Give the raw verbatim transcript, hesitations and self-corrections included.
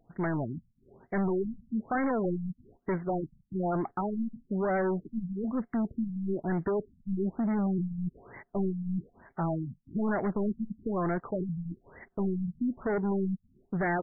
with my life. And the final one is that um, I was involved with B T V and built B T V and um, hung out with Anthony Corona quite a bit. And he told me that